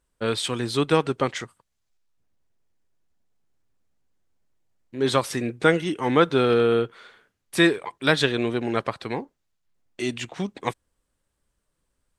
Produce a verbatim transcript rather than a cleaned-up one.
Euh, sur les odeurs de peinture. Mais genre, c'est une dinguerie en mode, euh, tu sais, là, j'ai rénové mon appartement. Et du coup, en